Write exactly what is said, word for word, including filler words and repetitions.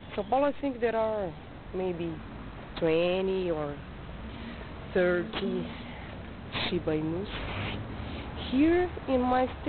So Paul, I think there are maybe twenty or thirty Shiba Inus here in my state.